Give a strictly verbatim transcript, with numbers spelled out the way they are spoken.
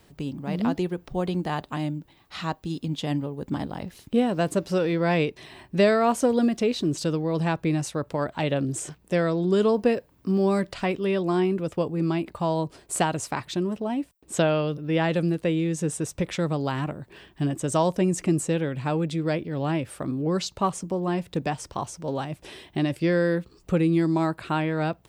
being, right? Mm-hmm. Are they reporting that I am happy in general with my life? Yeah, that's absolutely right. There are also limitations to the World Happiness Report items. They're a little bit more tightly aligned with what we might call satisfaction with life. So the item that they use is this picture of a ladder, and it says, all things considered, how would you rate your life from worst possible life to best possible life? And if you're putting your mark higher up